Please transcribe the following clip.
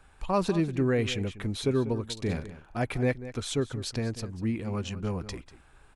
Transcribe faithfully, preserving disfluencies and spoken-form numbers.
Positive duration of considerable extent. I connect the circumstance of re-eligibility.